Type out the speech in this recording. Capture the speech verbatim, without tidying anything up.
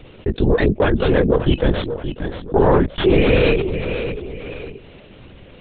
En cuanto a las mojitas, ¿por qué?